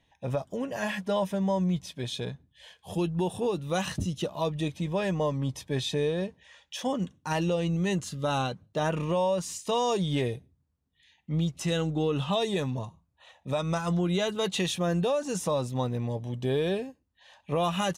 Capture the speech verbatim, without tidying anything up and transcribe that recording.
و اون اهداف ما میت بشه. خود به خود وقتی که ابجکتیوهای ما میت بشه، چون الاینمنت و در راستای میترم گول های ما و مأموریت و چشمانداز سازمان ما بوده، راحت